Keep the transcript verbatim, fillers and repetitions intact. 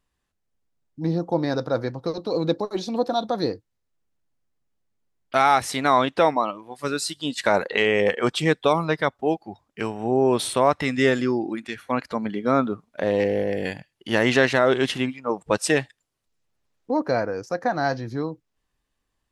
Me recomenda pra ver, porque eu tô- eu- depois disso eu não vou ter nada pra ver. Ah, sim, não. Então, mano, eu vou fazer o seguinte, cara. É, eu te retorno daqui a pouco. Eu vou só atender ali o, o interfone que estão me ligando. É, e aí já já eu te ligo de novo, pode ser? Pô, cara, sacanagem, viu?